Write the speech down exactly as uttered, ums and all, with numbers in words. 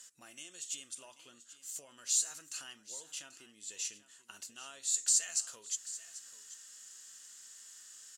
My name is James Laughlin, former seven-time world champion musician and now success coach.